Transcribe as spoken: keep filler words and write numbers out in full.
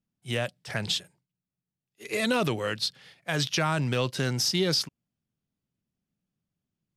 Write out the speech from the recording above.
yet tension. In other words, as John Milton, C S